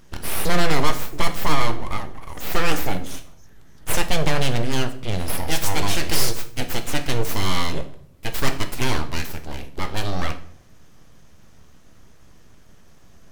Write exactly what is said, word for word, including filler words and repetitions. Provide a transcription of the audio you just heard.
No, no, no, that's, that's uh, uh, sausage. Chicken don't even have penises. It's the chicken's, it's the chicken's, uh, it's like the tail, basically. That little, like,